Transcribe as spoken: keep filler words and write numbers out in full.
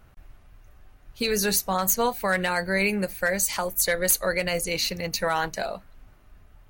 He was responsible for inaugurating the first health service organization in Toronto.